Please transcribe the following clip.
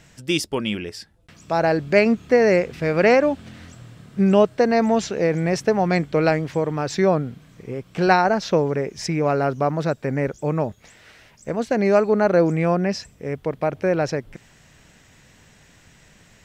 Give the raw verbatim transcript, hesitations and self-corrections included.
disponibles. Para el veinte de febrero no tenemos en este momento la información eh, clara sobre si las vamos a tener o no. Hemos tenido algunas reuniones eh, por parte de la Secretaría